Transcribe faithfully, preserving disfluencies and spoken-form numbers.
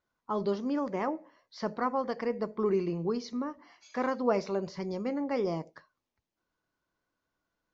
El dos mil deu s'aprova el Decret de Plurilingüisme que redueix l'ensenyament en gallec.